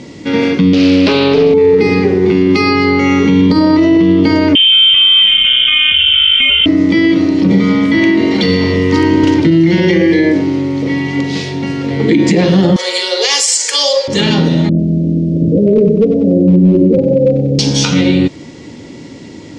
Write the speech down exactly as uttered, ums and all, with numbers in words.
Be down for your last gold dollar.